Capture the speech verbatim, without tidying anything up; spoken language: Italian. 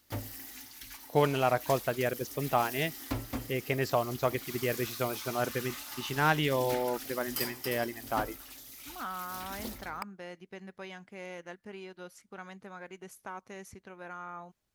con la raccolta di erbe spontanee. E che ne so, non so che tipi di erbe ci sono, ci sono erbe medicinali o prevalentemente alimentari? Ma entrambe, dipende poi anche dal periodo. Sicuramente magari d'estate si troverà un